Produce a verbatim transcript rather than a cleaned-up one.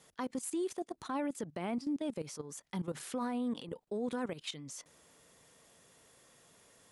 I perceived that the pirates abandoned their vessels and were flying in all directions.